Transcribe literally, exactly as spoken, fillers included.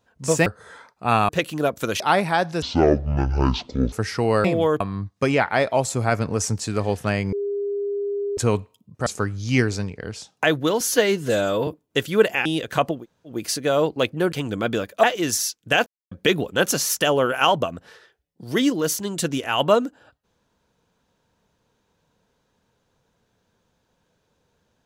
Before, um, picking it up for the show. I had this album in high school for sure. Or, um, but yeah, I also haven't listened to the whole thing until for years and years. I will say though, if you would ask me a couple weeks ago, like No Kingdom, I'd be like, oh, that is that's a big one. That's a stellar album. Re-listening to the album,